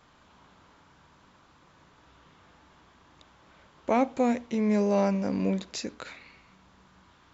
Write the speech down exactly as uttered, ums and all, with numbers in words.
папа и милана мультик